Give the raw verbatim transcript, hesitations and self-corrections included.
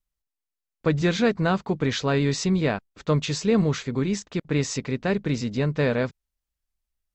Поддержать Навку пришла ее семья, в том числе муж фигуристки, пресс-секретарь президента эр эф.